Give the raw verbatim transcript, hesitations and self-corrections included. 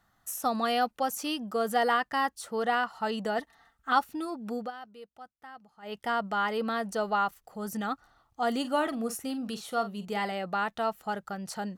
समयपछि गजालाका छोरा हैदर आफ्नो बुबा बेपत्ता भएका बारेमा जवाफ खोज्न अलीगढ मुस्लिम विश्वविद्यालयबाट फर्कन्छन्।